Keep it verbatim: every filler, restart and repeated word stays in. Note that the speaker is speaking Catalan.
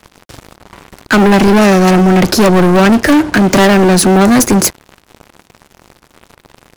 Amb l'arribada de la monarquia borbònica entraren les modes d'inspiració